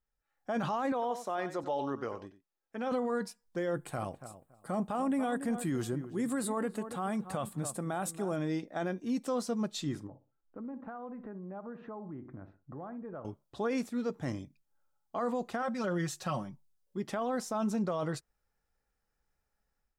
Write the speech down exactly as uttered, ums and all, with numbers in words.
and hide all signs of vulnerability. In other words, they are calcs. Compounding our confusion, we've resorted to tying toughness to masculinity and an ethos of machismo, the mentality to never show weakness, grind it out, play through the pain. Our vocabulary is telling. We tell our sons and daughters